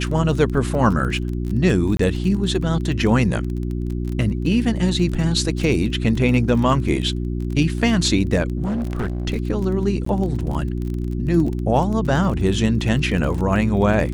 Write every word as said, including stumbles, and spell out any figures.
Each one of the performers knew that he was about to join them. And even as he passed the cage containing the monkeys, he fancied that one particularly old one knew all about his intention of running away.